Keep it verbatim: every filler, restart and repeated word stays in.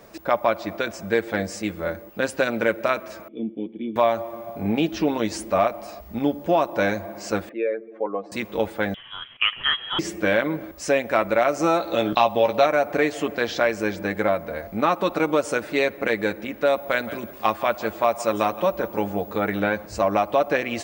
capacități defensive. Este îndreptat împotriva niciunui stat, nu poate să fie folosit ofensiv. Sistem se încadrează în abordarea trei sute șaizeci de grade. NATO trebuie să fie pregătită pentru a face față la toate provocările sau la toate riscurile